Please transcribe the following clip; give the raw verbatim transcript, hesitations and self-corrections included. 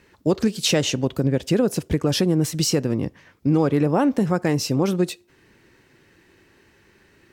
Отклики чаще будут конвертироваться в приглашение на собеседование, но релевантных вакансий может быть